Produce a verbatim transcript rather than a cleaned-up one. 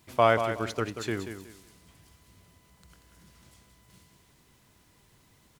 five through verse thirty-two.